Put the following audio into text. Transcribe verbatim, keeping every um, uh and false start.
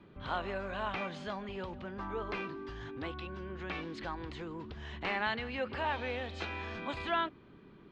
Of your hours on the open road, making dreams come true. And I knew your courage was strong.